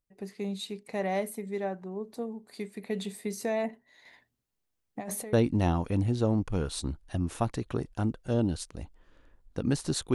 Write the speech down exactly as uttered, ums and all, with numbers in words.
Depois que a gente cresce e vira adulto, o que fica difícil é, é acertar. State now in his own person, emphatically and earnestly, that Mister Squeers